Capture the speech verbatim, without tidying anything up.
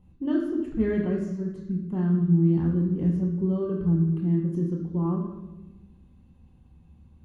No such paradises are to be found in reality as have glowed upon canvases of cloth.